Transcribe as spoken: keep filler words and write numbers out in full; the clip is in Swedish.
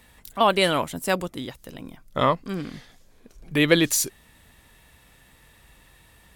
Ja, det är några år sedan, så jag har bott i jättelänge. Ja. Mm. Det är väldigt...